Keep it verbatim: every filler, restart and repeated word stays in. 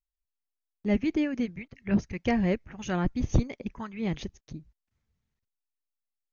La vidéo débute lorsque Carey plonge dans la piscine et conduit un jet-ski.